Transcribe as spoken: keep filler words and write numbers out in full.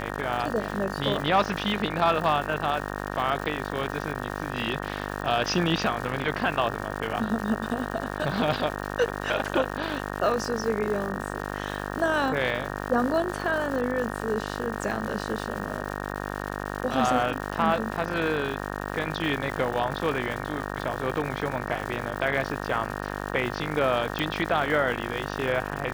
哎，对啊，你你要是批评他的话，那他反而可以说就是你自己，呃，心里想什么你就看到什么，对吧？都是这个样子。那阳光灿烂的日子是讲的是什么？我好像呃，他他是根据那个王朔的原著小说《动物凶猛》改编的，大概是讲北京的军区大院里的一些孩